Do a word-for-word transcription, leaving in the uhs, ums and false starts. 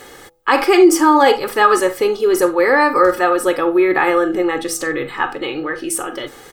I couldn't tell, like, if that was a thing he was aware of or if that was, like, a weird island thing that just started happening where he saw dead.